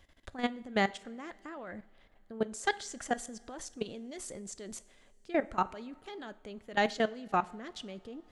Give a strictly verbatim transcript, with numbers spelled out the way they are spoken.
planned the match from that hour, and when such success has blessed me in this instance, dear papa, you cannot think that I shall leave off matchmaking.